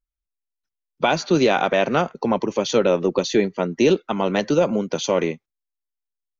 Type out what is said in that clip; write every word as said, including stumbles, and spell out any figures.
Va estudiar a Berna com a professora d'educació infantil amb el mètode Montessori.